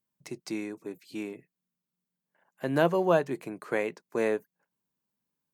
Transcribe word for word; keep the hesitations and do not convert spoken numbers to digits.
to do with you. Another word we can create with